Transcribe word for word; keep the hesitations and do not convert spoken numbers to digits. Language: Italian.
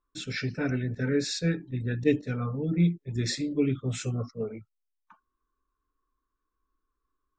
Suscitare l'interesse degli addetti ai lavori e dei singoli consumatori.